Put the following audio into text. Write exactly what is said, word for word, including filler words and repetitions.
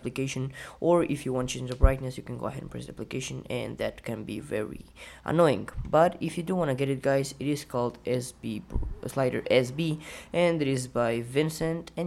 application, or if you want to change the brightness, you can go ahead and press the application, and that can be very annoying. But if you do want to get it, guys, it is called S B slider S B, and it is by Vincent, and